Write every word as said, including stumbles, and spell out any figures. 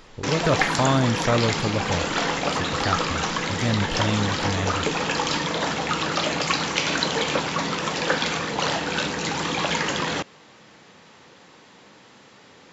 "What a fine fellow to look at," said the captain, again playing with the native.